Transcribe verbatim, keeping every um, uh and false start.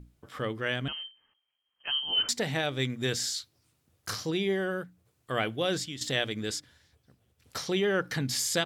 programming. I'm used to having this clear, or I was used to having this clear conceptual